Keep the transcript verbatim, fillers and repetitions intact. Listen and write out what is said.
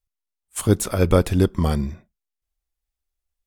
Fritz Albert Lippmann